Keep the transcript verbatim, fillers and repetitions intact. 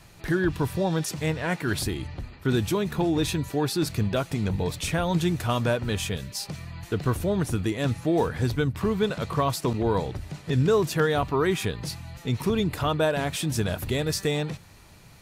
superior performance and accuracy for the Joint Coalition forces conducting the most challenging combat missions. The performance of the M four has been proven across the world in military operations, including combat actions in Afghanistan